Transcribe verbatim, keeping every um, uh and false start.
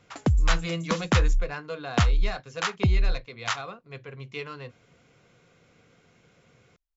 más bien yo me quedé esperándola a ella, a pesar de que ella era la que viajaba, me permitieron en